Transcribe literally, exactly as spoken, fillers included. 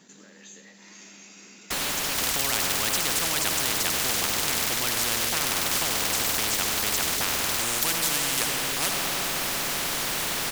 偷懒，我还记得宋会长之前讲过嘛，我们人大脑的后脑是非常非常大的。分之一啊。